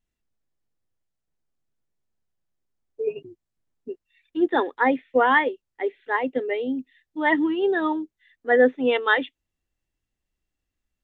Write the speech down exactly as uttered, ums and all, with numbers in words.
Sim, sim. Então, a iFly, a iFly também não é ruim, não. Mas assim, é mais